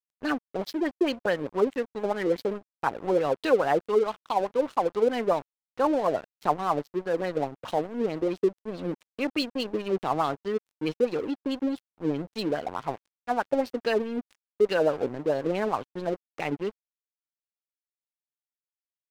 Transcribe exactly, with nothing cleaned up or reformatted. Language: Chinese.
那我现在这本文学futurible的人生百味哦，对我来说有好多好多那种跟我小黄老师的那种童年的一些记忆，因为毕竟毕竟小黄老师也是有一滴滴年纪了啦哈。那么但是跟这个我们的连阳老师呢，感觉